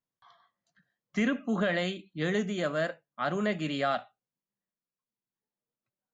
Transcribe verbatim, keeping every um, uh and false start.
திருப்புகழை எழுதியவர் அருணகிரியார்